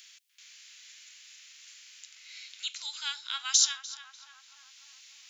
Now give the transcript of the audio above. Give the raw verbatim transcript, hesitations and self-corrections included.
Неплохо, а ваша?